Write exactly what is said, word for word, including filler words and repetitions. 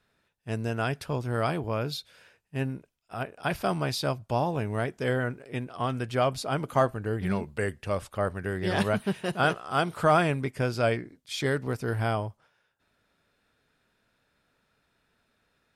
And then I told her I was, and I, I found myself bawling right there in, in on the jobs. I'm a carpenter, you know, big, tough carpenter, you yeah. know, right? I'm, I'm crying because I shared with her how